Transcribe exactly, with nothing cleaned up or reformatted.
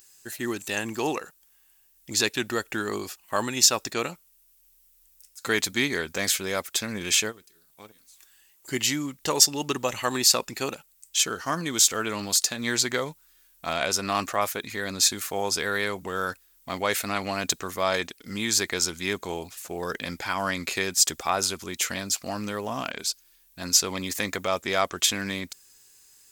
We're here with Dan Goehler, Executive Director of Harmony, South Dakota. It's great to be here. Thanks for the opportunity to share with your audience. Could you tell us a little bit about Harmony, South Dakota? Sure. Harmony was started almost ten years ago uh, as a nonprofit here in the Sioux Falls area, where my wife and I wanted to provide music as a vehicle for empowering kids to positively transform their lives. And so when you think about the opportunity